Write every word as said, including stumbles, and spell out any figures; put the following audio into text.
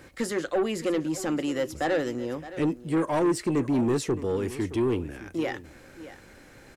Because there's always going to be somebody that's better than you. And you're always going to be miserable if you're doing that. Yeah.